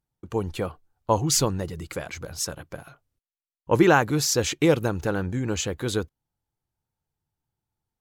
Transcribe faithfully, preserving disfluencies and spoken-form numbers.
pontja a huszonnegyedik versben szerepel. A világ összes érdemtelen bűnöse között